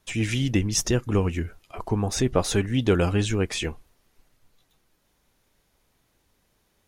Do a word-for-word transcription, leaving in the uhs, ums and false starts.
Suivit des mystères glorieux, à commencer par celui de la résurrection.